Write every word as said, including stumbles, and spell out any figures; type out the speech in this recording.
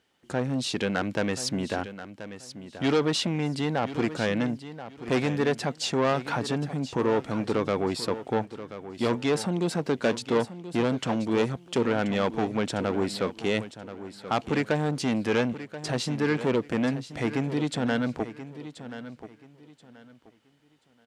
현실은 암담했습니다. 유럽의 식민지인 아프리카에는 백인들의 착취와 갖은 횡포로 병들어가고 있었고 여기에 선교사들까지도 이런 정부에 협조를 하며 복음을 전하고 있었기에 아프리카 현지인들은 자신들을 괴롭히는 백인들이 전하는 복